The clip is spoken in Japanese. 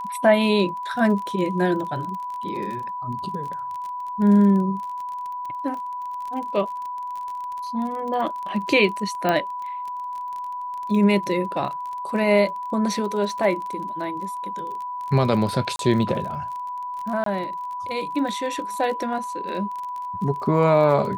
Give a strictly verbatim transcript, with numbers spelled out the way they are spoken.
際関係になるのかなっていう。関係ないな。うん。な、なんか、そんな、はっきりとした夢というか、これ、こんな仕事がしたいっていうのはないんですけど。まだ模索中みたいな。はい。え、今就職されてます？僕は